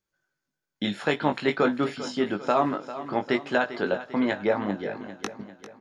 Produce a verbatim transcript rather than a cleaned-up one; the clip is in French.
Il fréquente l'école d'officiers de Parme quand éclate la Première Guerre mondiale.